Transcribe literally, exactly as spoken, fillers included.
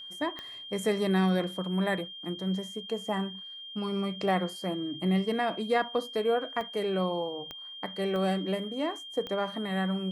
es el llenado del formulario. Entonces, sí que sean muy, muy claros en, en el llenado. Y ya posterior a que lo, a que lo le envías, se te va a generar un